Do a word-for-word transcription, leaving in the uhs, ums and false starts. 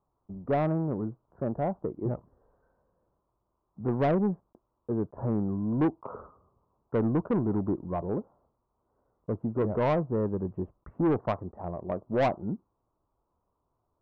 gunning. It was fantastic. Yep. The Raiders as a team look, they look a little bit rudderless. Like, you've got yep. guys there that are just pure fucking talent, like Whiten.